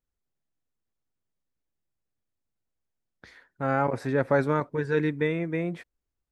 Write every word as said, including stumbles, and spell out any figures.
Ah, você já faz uma coisa ali bem, bem diferente.